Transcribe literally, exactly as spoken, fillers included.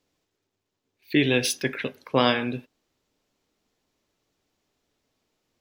Phyllis declined.